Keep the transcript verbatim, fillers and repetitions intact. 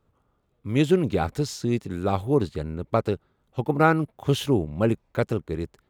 میزن گِیاتھس سۭتۍ لاہور زیننہٕ پتہٕ حکمران خسرو ملک قتل کٔرِتھ۔